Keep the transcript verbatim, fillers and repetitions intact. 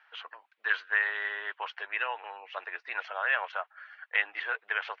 eso, desde, pues te miro Santa Cristina, San Adrián, o sea, en diversos